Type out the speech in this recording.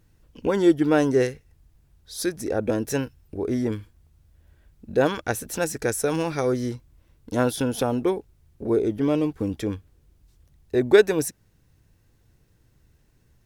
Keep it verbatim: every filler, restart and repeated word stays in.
Wɔnyɛ edwuma nyɛ so dzi abɔnten wɔ eyim. Dɛm asetsena sikasɛm ho haw yi nya nsunsuando wɔ edwuma no mpontu mu. Egua di mu